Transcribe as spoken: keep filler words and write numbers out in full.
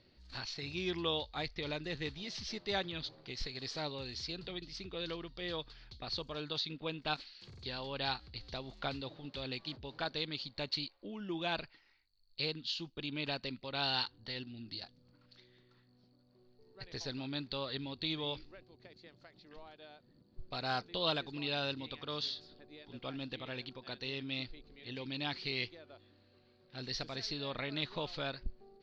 a seguirlo a este holandés de diecisiete años, que es egresado de ciento veinticinco del europeo, pasó por el doscientos cincuenta, que ahora está buscando junto al equipo K T M Hitachi un lugar en su primera temporada del Mundial. Este es el momento emotivo para toda la comunidad del motocross, puntualmente para el equipo K T M, el homenaje al desaparecido René Hofer,